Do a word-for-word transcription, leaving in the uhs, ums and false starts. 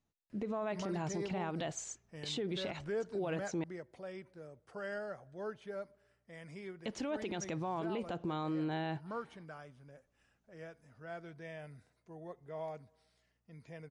Det var verkligen det här som krävdes tjugohundratjugoett, året som jag... Jag tror att det är ganska vanligt att man